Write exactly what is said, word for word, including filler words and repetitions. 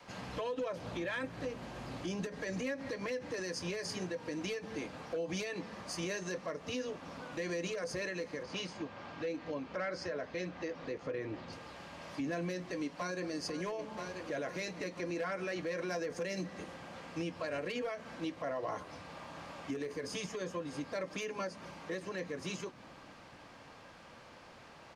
Todo aspirante, independientemente de si es independiente o bien si es de partido, debería hacer el ejercicio de encontrarse a la gente de frente. Finalmente mi padre me enseñó que a la gente hay que mirarla y verla de frente, ni para arriba ni para abajo. Y el ejercicio de solicitar firmas es un ejercicio